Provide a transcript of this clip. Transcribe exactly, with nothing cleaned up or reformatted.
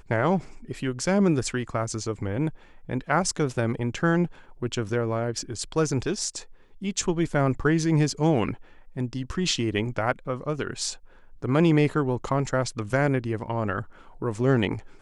Now, if you examine the three classes of men, and ask of them in turn which of their lives is pleasantest, each will be found praising his own, and depreciating that of others. The money-maker will contrast the vanity of honor, or of learning,